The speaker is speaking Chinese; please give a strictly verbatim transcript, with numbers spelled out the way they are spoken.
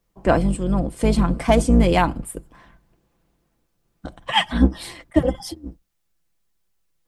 表现出那种非常开心的样子。可能是